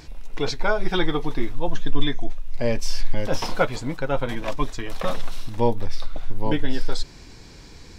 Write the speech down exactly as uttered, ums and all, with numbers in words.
Κλασικά ήθελα και το κουτί, όπως και του λύκου. Έτσι, έτσι. Ε, κάποια στιγμή κατάφερε και το απόκτησε γι' αυτά. Βόμπες. Μπήκαν γι' αυτά.